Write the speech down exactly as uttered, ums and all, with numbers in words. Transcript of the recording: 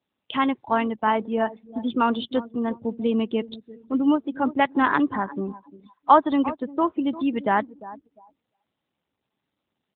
keine Freunde bei dir, die dich mal unterstützen, wenn es Probleme gibt. Und du musst dich komplett neu anpassen. Außerdem gibt es so viele Diebe da,